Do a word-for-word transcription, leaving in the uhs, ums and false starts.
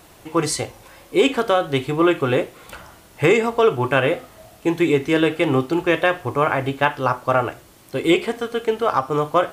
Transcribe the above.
কৰিছে। এই ক্ষেত্ৰত দেখিবলৈ গ'লে সেইসকল ভোটাৰে কিন্তু এতিয়ালৈকে নতুনকৈ এটা ভোটাৰ আই ডি কাৰ্ড লাভ কৰা নাই। তো এই ক্ষেত্ৰতো কিন্তু আপোনালোকৰ